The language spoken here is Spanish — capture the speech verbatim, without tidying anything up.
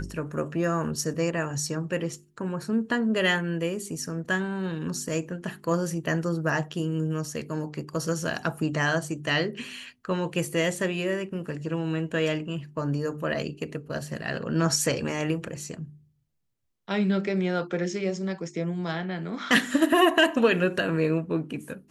nuestro propio set de grabación, pero es como son tan grandes y son tan, no sé, hay tantas cosas y tantos backings, no sé, como que cosas a- afiladas y tal, como que esté da esa vibra de que en cualquier momento hay alguien escondido por ahí que te pueda hacer algo. No sé, me da la impresión. Ay, no, qué miedo, pero eso ya es una cuestión humana, ¿no? Bueno, también un poquito.